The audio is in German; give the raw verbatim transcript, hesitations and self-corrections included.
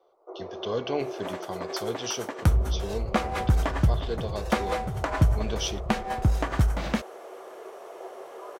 Die Bedeutung für die pharmazeutische Produktion wird in der Fachliteratur unterschiedlich.